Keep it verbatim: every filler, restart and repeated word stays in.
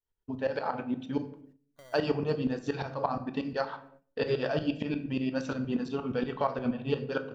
متابع على اليوتيوب. اي اغنيه بينزلها طبعا بتنجح. آه، اي فيلم مثلا بينزله بيبقى ليه قاعده جماهيريه كبيره